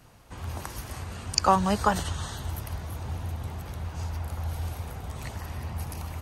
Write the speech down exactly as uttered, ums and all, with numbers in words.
กองไว้ก่อน